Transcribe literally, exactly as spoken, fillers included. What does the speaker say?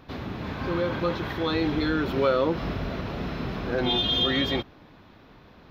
So we have a bunch of flame here as well, and we're using